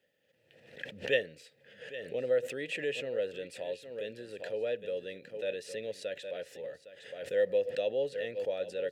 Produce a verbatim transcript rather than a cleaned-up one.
Bins. One of our three traditional residence halls, Bins is a co-ed building that is single-sex by floor. There are both doubles and quads that are